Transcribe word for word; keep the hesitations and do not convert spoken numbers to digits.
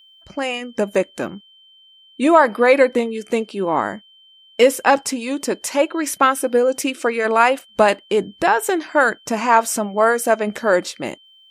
playing the victim. You are greater than you think you are. It's up to you to take responsibility for your life, but it doesn't hurt to have some words of encouragement.